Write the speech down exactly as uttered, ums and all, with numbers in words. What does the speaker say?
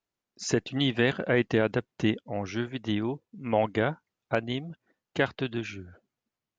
Cet univers a été adapté en jeux vidéo, manga, anime, cartes de jeu.